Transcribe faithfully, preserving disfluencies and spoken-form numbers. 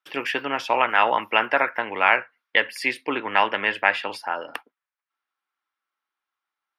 Construcció d'una sola nau amb planta rectangular i absis poligonal de més baixa alçada.